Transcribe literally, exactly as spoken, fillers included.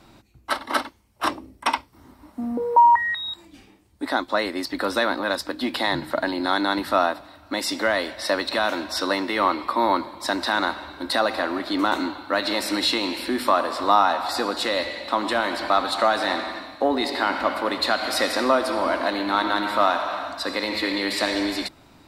We can't play these because they won't let us, but you can for only nine ninety-five. Macy Gray, Savage Garden, Celine Dion, Korn, Santana, Metallica, Ricky Martin, Rage Against the Machine, Foo Fighters, Live, Silverchair, Tom Jones, Barbra Streisand. All these current top forty chart cassettes and loads more at only nine ninety-five. So get into your nearest Sanity Music